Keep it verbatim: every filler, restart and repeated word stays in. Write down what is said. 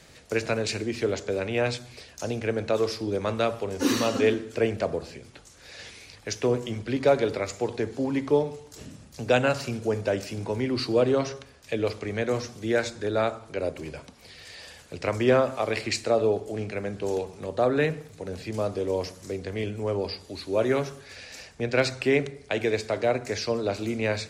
prestan el servicio en las pedanías han incrementado su demanda por encima del treinta por ciento. Esto implica que el transporte público gana cincuenta y cinco mil usuarios en los primeros días de la gratuidad. El tranvía ha registrado un incremento notable, por encima de los veinte mil nuevos usuarios, mientras que hay que destacar que son las líneas